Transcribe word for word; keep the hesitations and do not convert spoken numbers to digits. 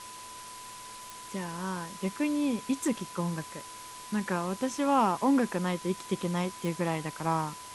じゃあ逆にいつ聴く音楽、なんか私は音楽ないと生きていけないっていうぐらいだから、